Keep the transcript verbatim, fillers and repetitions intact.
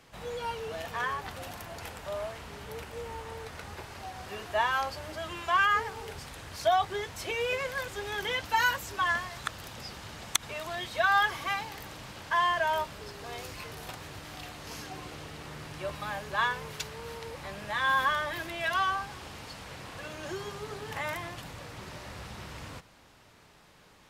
Through thousands of miles, soaked with tears and lit by smiles, it was your hand I'd always cling to. You're my life, and I'm yours, through and